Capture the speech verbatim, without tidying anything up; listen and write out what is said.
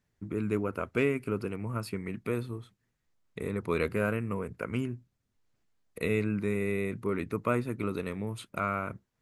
El de Guatapé, que lo tenemos a cien mil pesos, eh, le podría quedar en noventa mil. El del Pueblito Paisa, que lo tenemos a